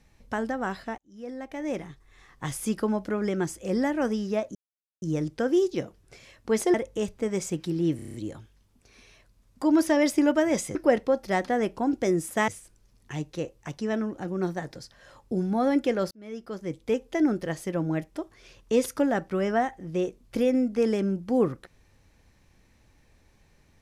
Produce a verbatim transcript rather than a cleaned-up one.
espalda baja y en la cadera, así como problemas en la rodilla y el tobillo. Pues este desequilibrio. ¿Cómo saber si lo padece? El cuerpo trata de compensar. Hay que, aquí van un, algunos datos. Un modo en que los médicos detectan un trasero muerto es con la prueba de Trendelenburg.